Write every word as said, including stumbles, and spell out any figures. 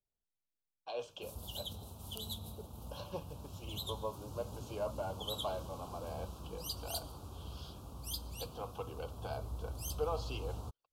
Eh scherzo. Sì, probabilmente sì, vabbè, come fai a non amare Eschia? Cioè, è troppo divertente. Però sì,